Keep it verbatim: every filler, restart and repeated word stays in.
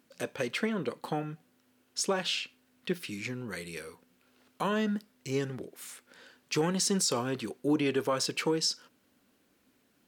at patreon.com slash diffusion radio. I'm Ian Wolfe. Join us inside your audio device of choice